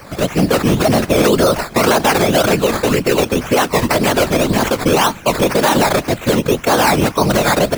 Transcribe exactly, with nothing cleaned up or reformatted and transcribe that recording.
Recinto Cristianas Quevedo, por la tarde los Reyes Juventud Leticia, acompañados de Ignacio Cía, efectuarán la recepción que cada año congrega